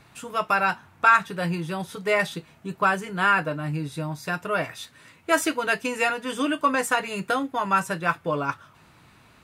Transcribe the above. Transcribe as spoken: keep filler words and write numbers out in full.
chuva para parte da região sudeste e quase nada na região centro-oeste. E a segunda quinzena de julho começaria então com a massa de ar polar